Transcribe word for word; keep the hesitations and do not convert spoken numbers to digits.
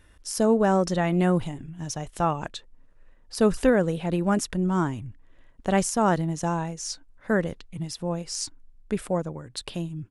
So well did I know him, as I thought, so thoroughly had he once been mine, that I saw it in his eyes, heard it in his voice, before the words came.